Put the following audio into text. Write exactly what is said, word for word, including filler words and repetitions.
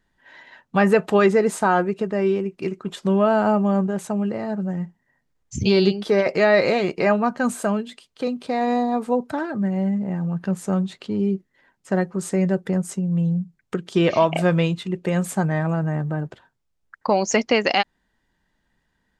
Mas depois ele sabe que daí ele, ele continua amando essa mulher, né? E ele Sim, quer. É, é, é uma canção de que quem quer voltar, né? É uma canção de que. Será que você ainda pensa em mim? Porque, obviamente, ele pensa nela, né, Bárbara? com certeza.